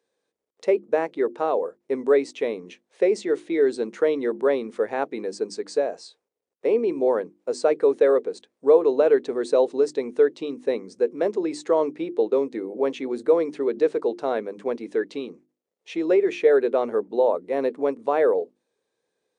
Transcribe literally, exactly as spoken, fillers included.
Take back your power, embrace change, face your fears and train your brain for happiness and success. Amy Morin, a psychotherapist, wrote a letter to herself listing thirteen things that mentally strong people don't do when she was going through a difficult time in twenty thirteen. She later shared it on her blog and it went viral.